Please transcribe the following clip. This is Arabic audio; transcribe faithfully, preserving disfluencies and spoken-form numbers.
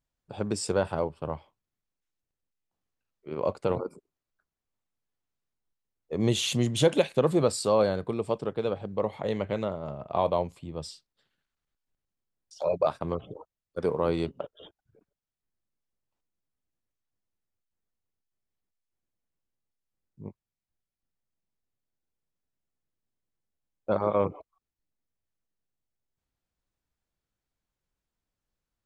بحب السباحة أوي بصراحة. بيبقى أكتر وقت. مش مش بشكل احترافي، بس اه يعني كل فترة كده بحب أروح أي مكان أقعد أعوم فيه بس. سواء بقى حمام سباحة، نادي قريب. اه